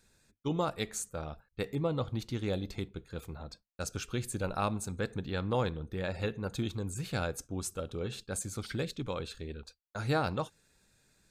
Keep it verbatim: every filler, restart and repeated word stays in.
Dummer Ex-Star, der immer noch nicht die Realität begriffen hat. Das bespricht sie dann abends im Bett mit ihrem Neuen und der erhält natürlich einen Sicherheitsboost dadurch, dass sie so schlecht über euch redet. Ach ja, noch